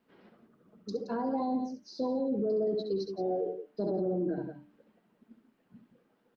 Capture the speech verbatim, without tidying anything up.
The island's sole village is called Tabanonga.